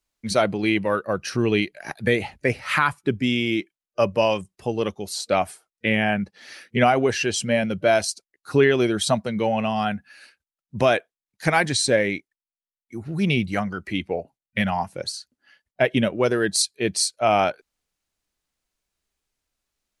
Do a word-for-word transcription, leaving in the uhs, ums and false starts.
I believe are are truly they they have to be above political stuff. And, you know, I wish this man the best. Clearly there's something going on, but can I just say, we need younger people in office, uh, you know, whether it's, it's, uh,